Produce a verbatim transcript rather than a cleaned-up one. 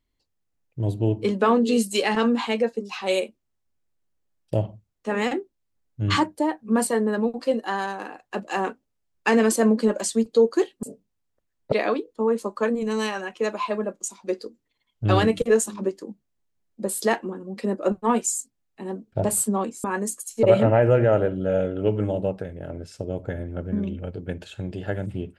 مظبوط. الباوندريز دي اهم حاجة في الحياة. صح. تمام. مم. حتى مثلا انا ممكن آه، ابقى انا مثلا ممكن ابقى سويت توكر قوي، فهو يفكرني ان انا انا كده بحاول ابقى صاحبته، او انا مم. كده صاحبته. بس لا، ما انا ممكن ابقى نايس، انا صح. بس نايس مع ناس كتير، طب انا فاهم. عايز ارجع لل- للب الموضوع تاني، يعني الصداقه يعني ما بين مم. الولد والبنت، عشان دي حاجه انت